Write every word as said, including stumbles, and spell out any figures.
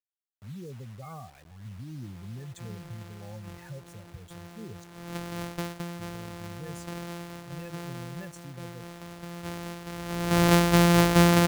you are the guide, the guru, the mentor that comes along and helps that person through this. This, and then in the next you go,